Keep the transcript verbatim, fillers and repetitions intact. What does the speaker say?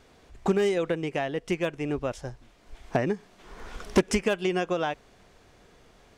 कुनै एउटा निकायले टिकट दिनुपर्छ हैन त्यो टिकट लिनको लागि